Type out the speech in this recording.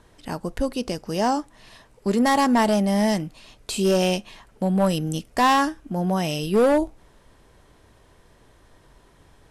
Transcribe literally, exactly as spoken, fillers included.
라고 표기되고요. 우리나라 말에는 뒤에 뭐뭐입니까? 뭐뭐예요?